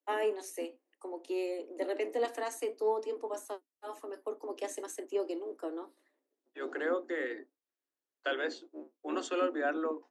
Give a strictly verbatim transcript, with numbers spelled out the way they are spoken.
ay, no sé, como que de repente la frase todo tiempo pasado fue mejor, como que hace más sentido que nunca, ¿no? Yo creo que tal vez uno suele olvidar lo,